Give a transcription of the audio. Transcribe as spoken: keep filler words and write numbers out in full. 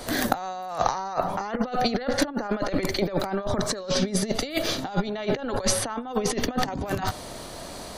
არ ვაპირებთ რომ დამატებით კიდევ განვახორციელოთ ვიზიტი, ვინაიდან უკვე სამა ვიზიტმა დაგვანახა.